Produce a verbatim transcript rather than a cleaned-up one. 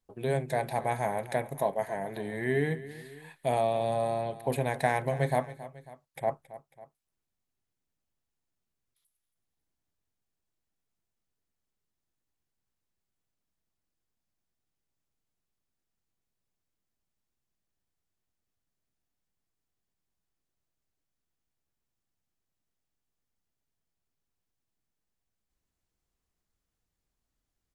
เรื่องการทำอาหารการประกอบอาหารหรือเอ่อโภชนาการบ้างไหมครับครับครับ